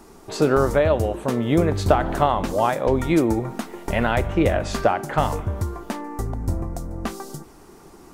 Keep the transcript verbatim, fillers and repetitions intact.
that are available from Younits dot com, Y O U N I T S dot com.